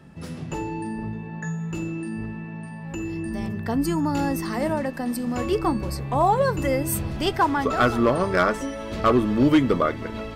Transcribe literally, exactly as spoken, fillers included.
Then consumers, higher order consumer, decomposer. All of this, they come under... So as long as I was moving the magnet,